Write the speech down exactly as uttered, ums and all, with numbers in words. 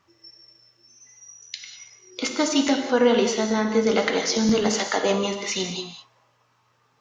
Esta cita fue realizada antes de la creación de las academias de cine.